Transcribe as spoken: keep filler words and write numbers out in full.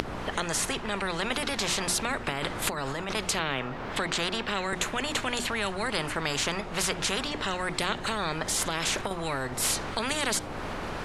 on the Sleep Number limited edition smart bed for a limited time. For J D Power twenty twenty-three award information, visit j d power dot com slash awards. Only at a